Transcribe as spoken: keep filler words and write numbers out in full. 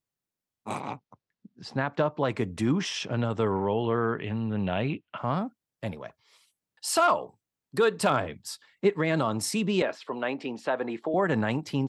Snapped up like a douche, another roller in the night, huh? Anyway, so Good Times. It ran on C B S from nineteen seventy-four to nineteen